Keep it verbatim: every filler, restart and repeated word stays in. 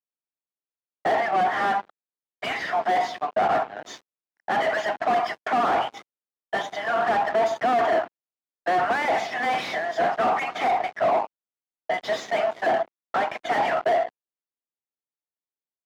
Everyone had beautiful vegetable gardens, and it was a point of pride as to who had the best garden. Now, my explanations have not been technical, they're just things that I can tell you a bit.